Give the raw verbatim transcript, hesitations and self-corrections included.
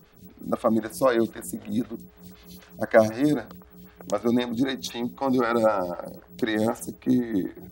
na família só eu ter seguido a carreira, mas eu lembro direitinho quando eu era criança que